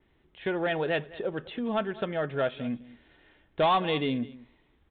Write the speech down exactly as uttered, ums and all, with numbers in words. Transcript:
should have ran with, had over two hundred some yards rushing, dominating